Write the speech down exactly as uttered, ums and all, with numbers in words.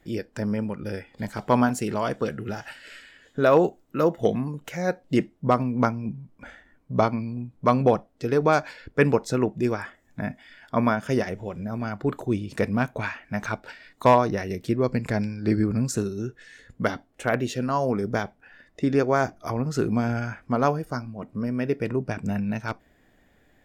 ละเอียดเต็มไปหมดเลยนะครับประมาณสี่ร้อยเปิดดูละแล้วแล้วผมแค่หยิบบางบางบางบางบทจะเรียกว่าเป็นบทสรุปดีกว่านะเอามาขยายผลเอามาพูดคุยกันมากกว่านะครับก็อย่าอย่าคิดว่าเป็นการรีวิวหนังสือแบบ traditional หรือแบบที่เรียกว่าเอาหนังสือมามาเล่าให้ฟังหมดไม่ไม่ได้เป็นรูปแบบนั้นนะครับ